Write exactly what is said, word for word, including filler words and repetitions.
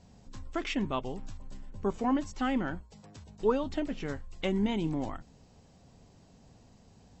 friction bubble, performance timer, oil temperature, and many more.